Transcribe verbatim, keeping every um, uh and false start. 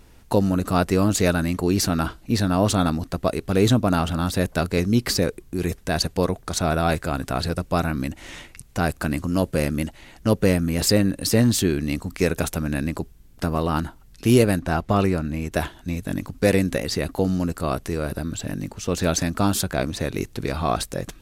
kommunikaatio on siellä niin kuin isona, isona osana, mutta pa- paljon isompana osana on se, että okei, miksi se yrittää se porukka saada aikaan niitä asioita paremmin taikka niin kuin nopeammin, nopeammin ja sen, sen syyn niin kuin kirkastaminen niin kuin tavallaan lieventää paljon niitä, niitä niin kuin perinteisiä kommunikaatioja ja tämmöiseen niin kuin sosiaaliseen kanssakäymiseen liittyviä haasteita.